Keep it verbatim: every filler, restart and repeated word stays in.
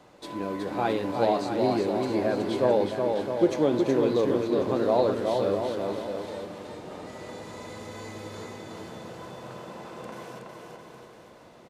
You know, your high-end gloss media we have installed, which runs generally low, one hundred dollars or so.